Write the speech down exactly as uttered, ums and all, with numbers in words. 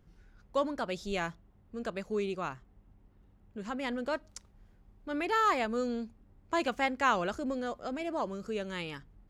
ก็มึงกลับไปเคลียร์มึงกลับไปคุยดีกว่าหรือถ้าไม่งั้นมึงก็มันไม่ได้อ่ะมึงไปกับแฟนเก่าแล้วคือมึงเออไม่ได้บอกมึงคือยังไงอ่ะ